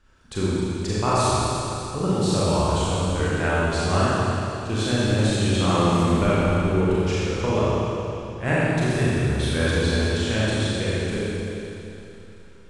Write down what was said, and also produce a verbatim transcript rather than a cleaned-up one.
To tip us a little so on as one third down this line, to send messages on from Bevan Ward to Chicago, and to think of his business and his chances to get fit.